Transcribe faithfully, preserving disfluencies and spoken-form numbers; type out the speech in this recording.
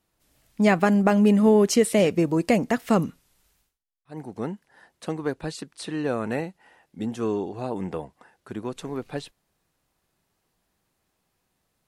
Nhà văn Bang Min-ho chia sẻ về bối cảnh tác phẩm. 한국은 천구백팔십칠 년에 민주화 운동 그리고 천구백팔십